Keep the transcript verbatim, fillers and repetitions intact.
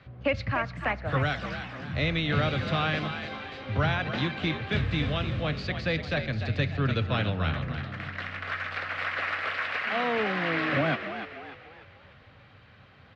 Hitchcock Psycho. Correct. Amy, you're out of time. Brad, you keep fifty-one point six eight seconds to take through to the final round. Oh. Wow.